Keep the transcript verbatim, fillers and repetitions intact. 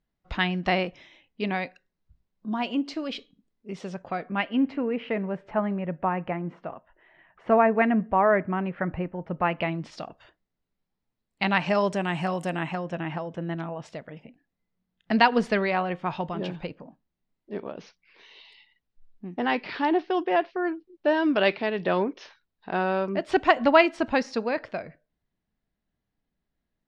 pain. They, you know, my intuition, this is a quote, my intuition was telling me to buy GameStop. So I went and borrowed money from people to buy GameStop. And I held and I held and I held and I held and then I lost everything. And that was the reality for a whole bunch yeah, of people. It was. Hmm. And I kind of feel bad for them, but I kind of don't. Um, it's the way it's supposed to work, though.